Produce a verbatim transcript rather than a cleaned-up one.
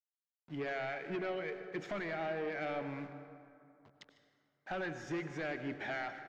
Yeah, you know, it, it's funny, I um, had a zigzaggy path